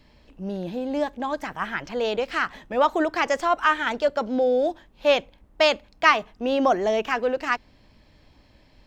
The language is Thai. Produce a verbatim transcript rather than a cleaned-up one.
มีให้เลือกนอกจากอาหารทะเลด้วยค่ะไม่ว่าคุณลูกค้าจะชอบอาหารเกี่ยวกับหมูเห็ดเป็ดไก่มีหมดเลยค่ะคุณลูกค้า